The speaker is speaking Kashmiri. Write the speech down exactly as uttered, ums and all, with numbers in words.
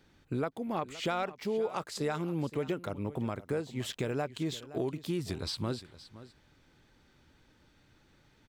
لکم آبشار چھُ اکھ سیاحن متوجہ کرنُک مرکز یُس کیرالہ کِس اڈوکی ضلعس منٛز